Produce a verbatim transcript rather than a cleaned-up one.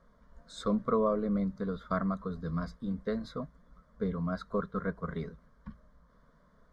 Son probablemente los fármacos de más intenso, pero más corto recorrido.